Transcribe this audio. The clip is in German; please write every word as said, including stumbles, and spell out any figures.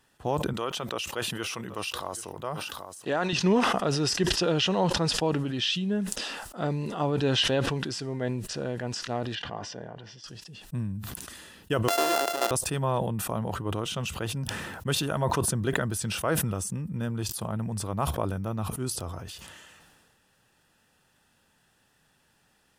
Transport in Deutschland, da sprechen wir schon über Straße, oder? Ja, nicht nur. Also es gibt äh, schon auch Transport über die Schiene, ähm, aber der Schwerpunkt ist im Moment äh, ganz klar die Straße. Ja, das ist richtig. Hm. Ja, bevor wir über das Thema und vor allem auch über Deutschland sprechen, möchte ich einmal kurz den Blick ein bisschen schweifen lassen, nämlich zu einem unserer Nachbarländer, nach Österreich.